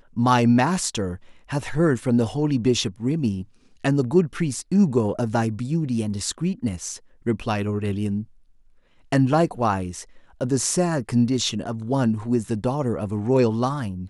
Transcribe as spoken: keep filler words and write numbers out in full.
My master hath heard from the holy Bishop Remy and the good priest Ugo of thy beauty and discreetness, replied Aurelian, and likewise of the sad condition of one who is the daughter of a royal line,